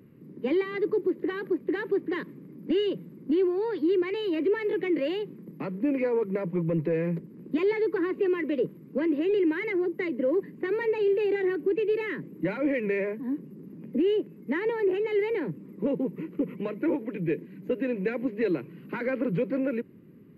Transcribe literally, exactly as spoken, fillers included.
ಎಲ್ಲದಕ್ಕೂ ಪುಸ್ತಕ ಪುಸ್ತಕ ಪುಸ್ತಕ. ರೀ ನೀವು ಈ ಮನೆ ಯಜಮಾನ್ರು ಕಣ್ರಿ. ಅದ್ನಿಗೆ ಯಾವಾಗ ಜ್ಞಾಪಕಕ್ಕೆ ಬಂತೆ? ಎಲ್ಲದಕ್ಕೂ ಹಾಸ್ಯ ಮಾಡ್ಬೇಡಿ. ಒಂದ್ ಹೆಣ್ಣಿನ ಮಾನ ಹೋಗ್ತಾ ಇದ್ರು ಸಂಬಂಧ ಇಲ್ಲದೆ ಇರೋರ್ ಹಾಗೆ ಕೂತಿದ್ದೀರಾ. ಯಾವ ಹೆಣ್ಣೆ? ರೀ ನಾನು ಒಂದ್ ಹೆಣ್ಣಲ್ವೇನು? ಮತ್ತೆ ಹೋಗ್ಬಿಟ್ಟಿದ್ದೆ. ಸದ್ಯ ಜ್ಞಾಪಿಸ್ದಿಯಲ್ಲ. ಹಾಗಾದ್ರೆ ಜೊತೆನಲ್ಲಿ